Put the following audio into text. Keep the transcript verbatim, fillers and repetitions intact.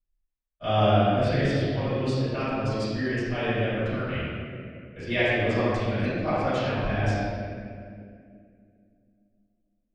Uh, this, I guess, is one of the most if not the most experienced tight end ever turning, 'cause he actually was on the team, and I think he caught a touchdown pass.